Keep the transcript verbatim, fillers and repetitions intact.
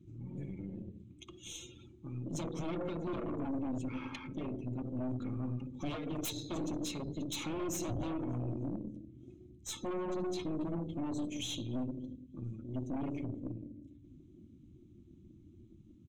이제 구약까지 여러분들이 이제 하게 되다 보니까 구약의 첫 번째 책, 이 창세기는 천지 창조를 통해서 주시는 믿음의 교훈.